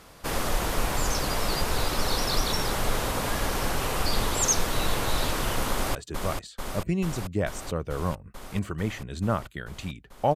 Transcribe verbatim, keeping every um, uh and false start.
Advice. Opinions of guests are their own. Information is not guaranteed. All